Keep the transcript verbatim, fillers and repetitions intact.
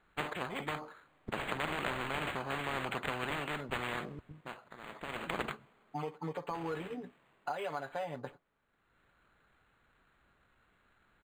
رهيبة، بس برضه الألمان فهم متطورين جدا يعني. متطورين؟ أيوة ما أنا فاهم، بس